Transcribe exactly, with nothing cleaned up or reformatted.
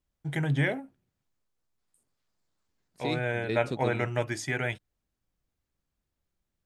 que nos llega? ¿O Sí, de de, la- hecho o de los con... noticieros en